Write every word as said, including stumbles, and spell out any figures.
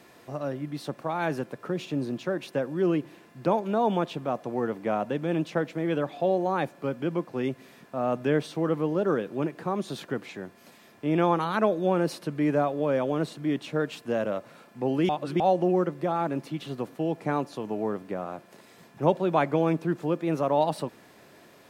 Uh, you'd be surprised at the Christians in church that really don't know much about the Word of God. They've been in church maybe their whole life, but biblically, uh, they're sort of illiterate when it comes to Scripture. You know, and I don't want us to be that way. I want us to be a church that uh, believes all the Word of God and teaches the full counsel of the Word of God. And hopefully by going through Philippians, I'd also